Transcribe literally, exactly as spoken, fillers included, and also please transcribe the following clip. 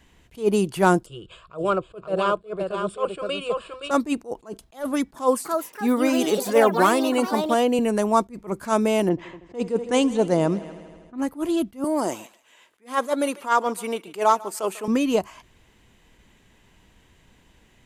pity junkie. I want to put that out there because on social media, some people, like every post you read, it's they're whining and complaining and they want people to come in and say good things of them. I'm like, what are you doing? If you have that many problems, you need to get off of social media.